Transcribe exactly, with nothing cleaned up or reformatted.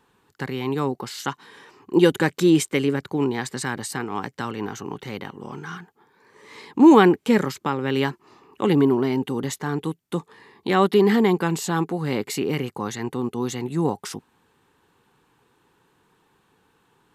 tarien joukossa, jotka kiistelivät kunniasta saada sanoa, että olin asunut heidän luonaan. Muuan kerrospalvelija oli minulle entuudestaan tuttu, ja otin hänen kanssaan puheeksi erikoisen tuntuisen juoksu